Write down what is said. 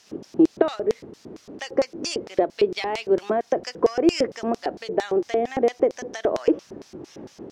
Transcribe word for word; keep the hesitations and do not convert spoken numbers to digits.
Todos taka chikra pe jai gurma taka kori kama kape daun tena rete tataroi